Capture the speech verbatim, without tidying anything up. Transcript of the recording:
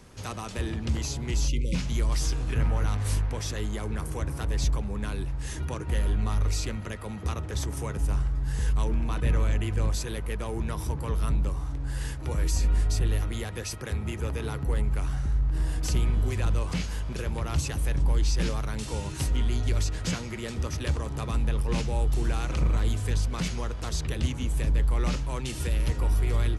Del mismísimo Dios remora, poseía una fuerza descomunal, porque el mar siempre comparte su fuerza. A un madero herido se le quedó un ojo colgando, pues se le había desprendido de la cuenca. Sin cuidado, Remora se acercó y se lo arrancó. Hilillos sangrientos le brotaban del globo ocular, raíces más muertas que el ídice de color ónice. Cogió el